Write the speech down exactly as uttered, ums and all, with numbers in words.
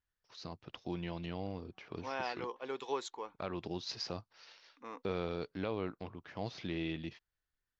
Je trouve ça un peu trop gnangnan, euh, tu vois, Ouais, je, à je... l'eau à l'eau de rose, quoi. à l'eau de rose, c'est ça. Hein. Euh, là, en en l'occurrence, les, les